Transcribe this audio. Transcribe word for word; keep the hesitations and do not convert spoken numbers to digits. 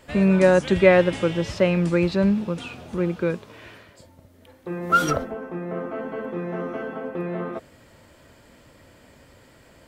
Working uh, together for the same reason was really good.